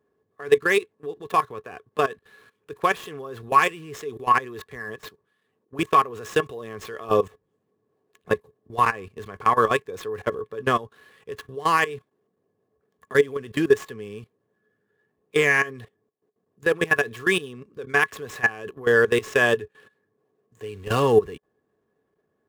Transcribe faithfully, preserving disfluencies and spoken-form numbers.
Are they great? We'll, we'll talk about that. But the question was, why did he say why to his parents? We thought it was a simple answer of, like, why is my power like this or whatever? But no, it's why are you going to do this to me? And then we had that dream that Maximus had where they said, they know that